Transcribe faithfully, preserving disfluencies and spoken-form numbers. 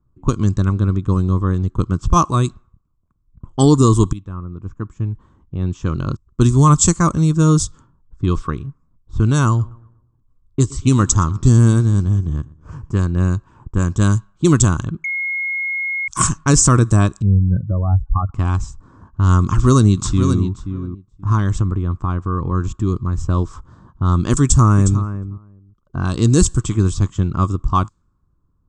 equipment that I'm going to be going over in the equipment spotlight. All of those will be down in the description and show notes. But if you want to check out any of those, feel free. So now, it's humor time. Da-na-na-na, da-na, da-da, humor time. I started that in the last podcast. Um, I really need to really need to hire somebody on Fiverr or just do it myself. Um, every time, every time uh, in this particular section of the podcast,